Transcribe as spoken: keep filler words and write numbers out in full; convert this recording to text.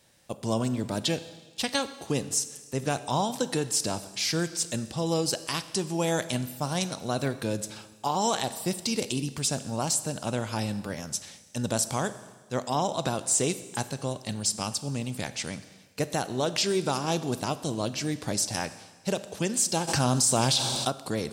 But blowing your budget? Check out Quince. They've got all the good stuff, shirts and polos, activewear and fine leather goods, all at fifty to eighty percent less than other high-end brands. And the best part? They're all about safe, ethical and responsible manufacturing. Get that luxury vibe without the luxury price tag. Hit up quince.com slash upgrade